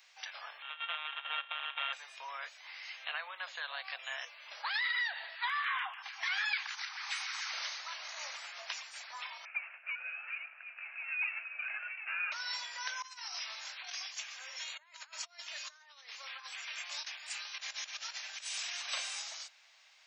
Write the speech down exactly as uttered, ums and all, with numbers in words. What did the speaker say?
on the diving board, and I went up there like a nut.